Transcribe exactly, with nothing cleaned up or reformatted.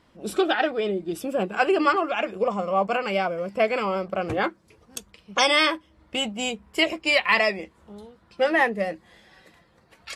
اسكولك عربي وين يجي اسمه فهمت هذيك ما نقول عربي يقولها هذا برنا يا بابا تاجنا وين برنا يا أنا بدي تحكي عربي ما فهمتين